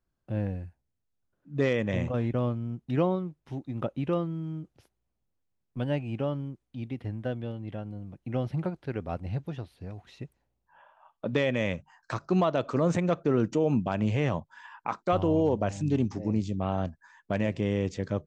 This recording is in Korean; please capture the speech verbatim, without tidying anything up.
예. 네네. 뭔가 이런, 이런 부, 그러니까 이런, 만약에 이런 일이 된다면이라는 막 이런 생각들을 많이 해보셨어요, 혹시? 네네. 가끔마다 그런 생각들을 좀 많이 해요. 아까도 아, 말씀드린 네, 부분이지만, 네, 만약에 제가